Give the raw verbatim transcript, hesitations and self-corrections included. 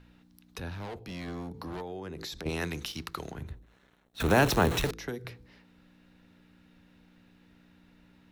to help you grow and expand and keep going. So that's my tip trick.